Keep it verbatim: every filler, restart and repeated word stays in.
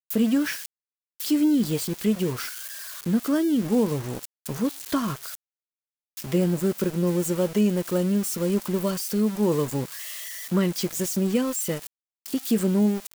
Придешь? Кивни, если придешь. Наклони голову. Вот так. Дэн выпрыгнул из воды и наклонил свою клювастую голову. Мальчик засмеялся и кивнул